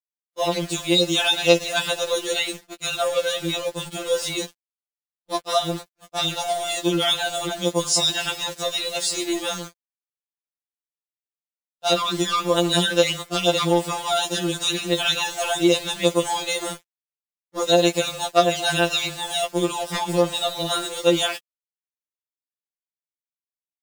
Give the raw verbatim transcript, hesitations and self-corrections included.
ضمنت بيدي على يد أحد الرجلين فكان والأمير كنت الوزير. وقال قال له يدل على أنه لم يكن صالحا يرتضي نفسي لما قال والجواب أن هذا إن قاله فهو أدل دليل على أن عليا لم يكن مؤلما، وذلك أن قائل هذا إنما يقول خوفا من الله أن يضيع